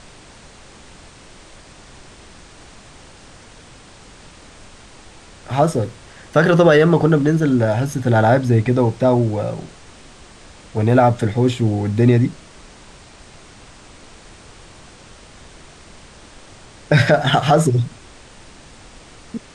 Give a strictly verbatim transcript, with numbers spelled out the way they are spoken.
حصل. فاكره طبعا ايام ما كنا بننزل حصه الالعاب زي كده وبتاع و... ونلعب في الحوش والدنيا دي. حصل.